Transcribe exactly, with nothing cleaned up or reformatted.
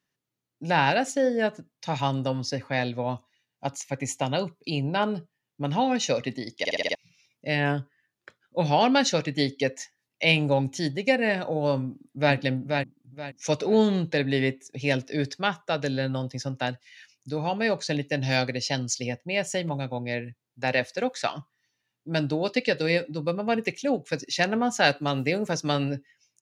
lära sig att ta hand om sig själv och att faktiskt stanna upp innan man har kört i diket. Eh, och har man kört i diket en gång tidigare och verkligen ver- ver- fått ont eller blivit helt utmattad eller någonting sånt där, då har man ju också en liten högre känslighet med sig många gånger därefter också. Men då tycker jag att då, är, då bör man vara lite klok, för att känner man så här att man, det är ungefär som man